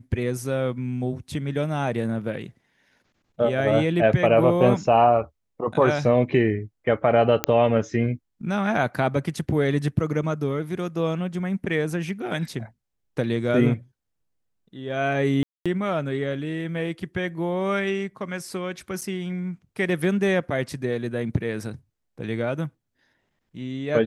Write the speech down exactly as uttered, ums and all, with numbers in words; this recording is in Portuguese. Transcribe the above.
empresa multimilionária, né, velho? E aí Aham. ele É, parava pra pegou. pensar a É, proporção que, que a parada toma, assim. não, é, acaba que, tipo, ele de programador virou dono de uma empresa gigante, tá ligado? Sim. E aí, mano, e ele meio que pegou e começou, tipo assim, querer vender a parte dele da empresa, tá ligado? E